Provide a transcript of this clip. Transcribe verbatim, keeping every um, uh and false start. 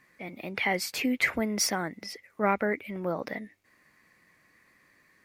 and has two twin sons, Robert and Wilden.